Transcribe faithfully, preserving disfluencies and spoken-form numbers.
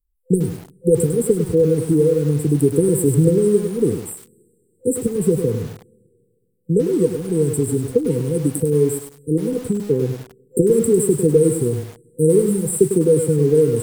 Now, what's also important here and to get this is knowing your audience. Let's pause here for a minute. Knowing your audience is important, right? Because a lot of people go into a situation and they don't have situational awareness.